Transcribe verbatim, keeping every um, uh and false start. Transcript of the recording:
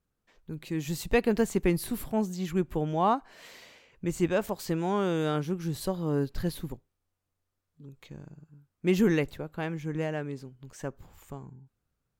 Donc euh, je suis pas comme toi, c'est pas une souffrance d'y jouer pour moi, mais c'est pas forcément euh, un jeu que je sors euh, très souvent. Donc, euh... mais je l'ai, tu vois, quand même, je l'ai à la maison. Donc ça, enfin,